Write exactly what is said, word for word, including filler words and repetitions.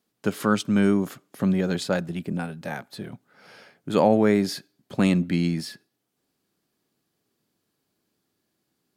the first move from the other side that he could not adapt to. It was always plan B's.